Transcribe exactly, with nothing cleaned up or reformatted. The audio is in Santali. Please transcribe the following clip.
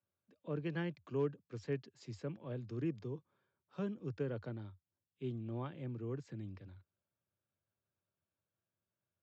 ᱚᱨᱜᱟᱱᱤᱠᱟ ᱠᱳᱞᱰ ᱯᱨᱚᱥᱮᱥᱰ ᱥᱤᱥᱟᱢ ᱚᱭᱮᱞ ᱫᱩᱨᱤᱵᱽ ᱫᱚ ᱦᱟᱹᱱ ᱩᱛᱟᱹᱨ ᱟᱠᱟᱱᱟ, ᱤᱧ ᱱᱚᱣᱟ ᱮᱢ ᱨᱩᱣᱟᱹᱲ ᱥᱟᱹᱱᱟᱧ ᱠᱟᱱᱟ ᱾